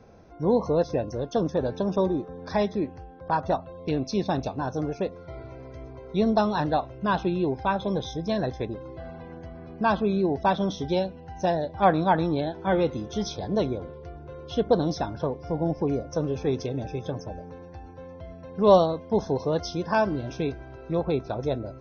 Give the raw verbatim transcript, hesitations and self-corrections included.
如何选择正确的征收率开具发票并计算缴纳增值税，应当按照纳税义务发生的时间来确定。纳税义务发生时间在二零二零年二月底之前的业务是不能享受复工复业增值税减免税政策的。若不符合其他免税优惠条件的，